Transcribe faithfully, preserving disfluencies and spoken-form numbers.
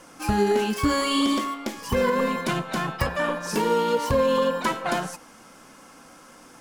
ふいふいすいパパパパすいすいパパ